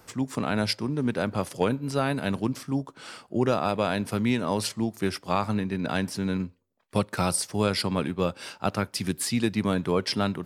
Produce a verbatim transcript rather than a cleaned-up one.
Flug von einer Stunde mit ein paar Freunden sein, ein Rundflug oder aber ein Familienausflug. Wir sprachen in den einzelnen Podcasts vorher schon mal über attraktive Ziele, die man in Deutschland